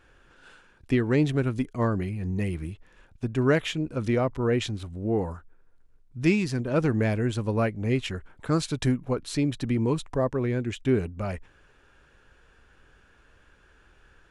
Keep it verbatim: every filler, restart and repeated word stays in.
the arrangement of the Army and Navy, the direction of the operations of war. These and other matters of a like nature constitute what seems to be most properly understood by